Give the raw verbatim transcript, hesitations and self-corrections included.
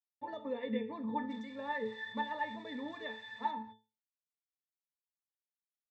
เราเบื่อไอเด็กรุ่นคุณจริงๆเลยมันอะไรก็ไม่รู้เนี่ยฮะ